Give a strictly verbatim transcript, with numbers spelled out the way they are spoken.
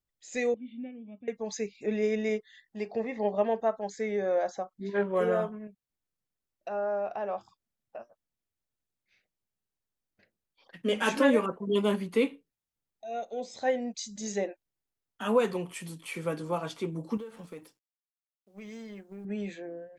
C'est original, on va pas y penser. Les, les, les convives vont vraiment pas penser euh, à ça. Ouais, Et voilà. euh, euh, alors, euh, Mais tu attends, il y m'avais... aura combien d'invités? euh, on sera une petite dizaine. Ah ouais, donc tu, tu vas devoir acheter beaucoup d'œufs en fait. Oui, oui, oui, je,